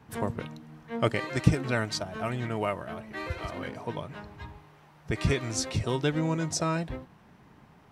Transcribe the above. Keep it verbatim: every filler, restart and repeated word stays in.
Forfeit. Okay, the kittens are inside. I don't even know why we're out here. Oh, wait, hold on. The kittens killed everyone inside?